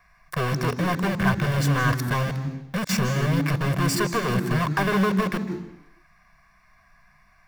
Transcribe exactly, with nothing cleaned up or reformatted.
Forte l'ha comprato uno smartphone, dicendogli che con questo telefono avrebbe potuto